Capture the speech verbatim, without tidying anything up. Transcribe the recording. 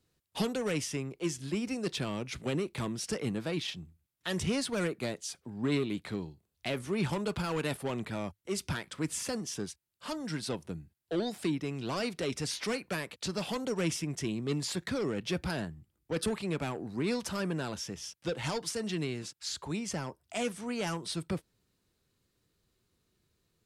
Honda Racing is leading the charge when it comes to innovation. And here's where it gets really cool. Every Honda-powered F one car is packed with sensors, hundreds of them, all feeding live data straight back to the Honda Racing team in Sakura, Japan. We're talking about real-time analysis that helps engineers squeeze out every ounce of performance